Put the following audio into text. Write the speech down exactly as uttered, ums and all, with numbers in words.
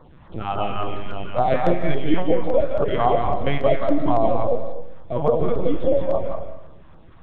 Um, I think that you know, that's pretty awesome. Made by, uh, uh, what was it?